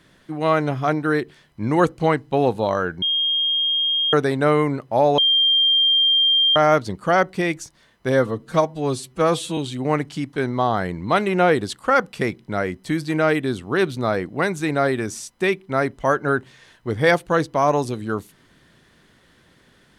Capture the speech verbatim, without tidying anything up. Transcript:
one hundred North Point Boulevard. Are they known all crabs and crab cakes? They have a couple of specials you want to keep in mind. Monday night is crab cake night. Tuesday night is ribs night. Wednesday night is steak night, partnered with half-price bottles of your